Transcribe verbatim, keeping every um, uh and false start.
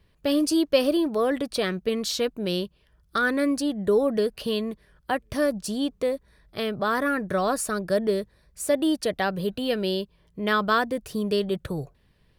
पंहिंजी पहिरीं world championship में आनंद जी डोड़ खेनि अठ जीत ऐं ॿारहां ड्रॉ सां गॾु सॼी चटाभेटीअ में नाबाद थींदे ॾिठो।